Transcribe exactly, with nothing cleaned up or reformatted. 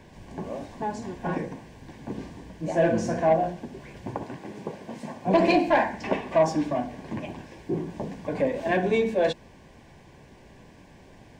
Nice and front. Instead yeah. of a staccato? Okay. Look in front. Cross in front. Yeah. Okay, and I believe uh,